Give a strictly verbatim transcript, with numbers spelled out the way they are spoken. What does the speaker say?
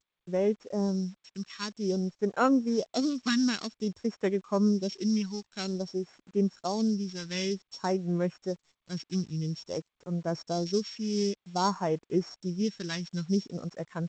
Welt, ähm, Kathi und ich bin irgendwie irgendwann mal auf den Trichter gekommen, dass in mir hochkam, dass ich den Frauen dieser Welt zeigen möchte, was in ihnen steckt und dass da so viel Wahrheit ist, die wir vielleicht noch nicht in uns erkannt